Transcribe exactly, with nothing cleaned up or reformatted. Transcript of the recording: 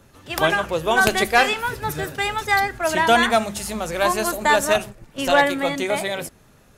Y bueno, bueno, pues vamos a checar. Nos despedimos ya del programa. Sintónica, muchísimas gracias. Un, Un placer estar aquí contigo, señores.